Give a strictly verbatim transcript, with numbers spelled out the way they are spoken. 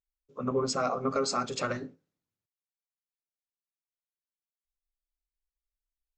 অন্য কোনো সা- অন্য কারো সাহায্য ছাড়াই।